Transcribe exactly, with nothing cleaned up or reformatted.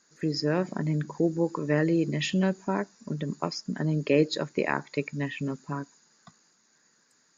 Reserve an den Kobuk Valley National Park und im Osten an den Gates of the Arctic National Park.